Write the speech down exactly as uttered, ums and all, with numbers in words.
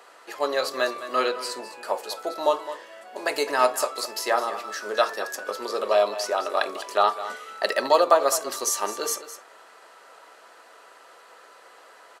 Ich habe jetzt mein neu dazu gekauftes Pokémon und mein Gegner hat Zapdos und Psyana, habe ich mir schon gedacht, ja, Zapdos muss er dabei haben, Psyana war eigentlich klar. Er hat Ember dabei, was interessant ist.